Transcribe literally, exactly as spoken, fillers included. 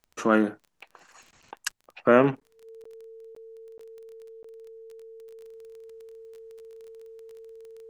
شوية، فاهم؟